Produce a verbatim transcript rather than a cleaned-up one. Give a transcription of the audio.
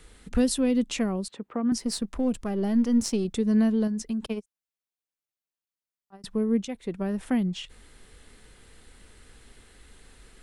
He persuaded Charles to promise his support by land and sea to the Netherlands in case were rejected by the French.